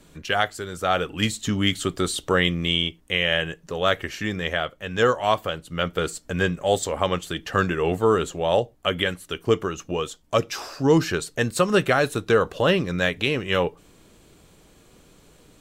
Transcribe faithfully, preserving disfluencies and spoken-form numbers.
Jackson is out at least two weeks with a sprained knee, and the lack of shooting they have, and their offense, Memphis, and then also how much they turned it over as well against the Clippers was atrocious. And some of the guys that they're playing in that game, you know,